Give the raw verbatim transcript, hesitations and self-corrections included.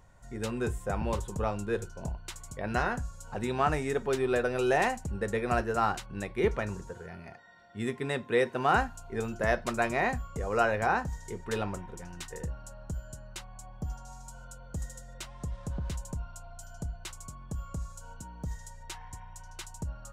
இது வந்து செம்ம ஒரு சூப்பராக வந்து இருக்கும். ஏன்னா அதிகமான ஈரப்பகுதி உள்ள இடங்களில் இந்த டெக்னாலஜி தான் இன்னைக்கு பயன்படுத்திருக்காங்க. இதுக்குன்னே பிரேத்தமாக இது வந்து தயார் பண்ணுறாங்க. எவ்வளோ அழகாக எப்படிலாம் பண்ணிட்டுருக்காங்கன்ட்டு.